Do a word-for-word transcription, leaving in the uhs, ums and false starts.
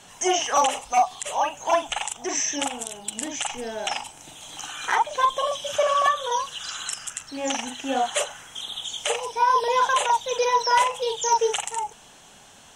Düş Allah. Ay ay. Düşün. Düşün. Abi patlamış bir senin var mı? Ne yazık ya. Şimdi sen buraya kapatsa biraz daha geç. Hadi.